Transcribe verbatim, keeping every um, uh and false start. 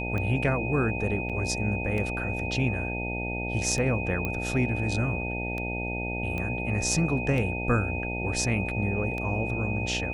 When he got word that it was in the Bay of Carthagena, he sailed there with a fleet of his own, and in a single day burned or sank nearly all the Roman ships.